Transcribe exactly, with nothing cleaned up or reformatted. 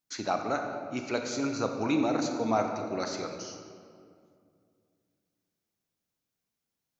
oxidable i flexions de polímers com a articulacions.